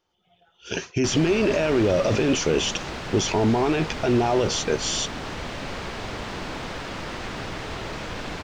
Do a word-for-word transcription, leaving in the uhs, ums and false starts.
His main area of interest was harmonic analysis.